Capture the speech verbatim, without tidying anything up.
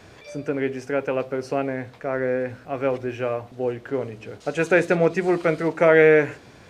sunt înregistrate la persoane care aveau deja boli cronice. Acesta este motivul pentru care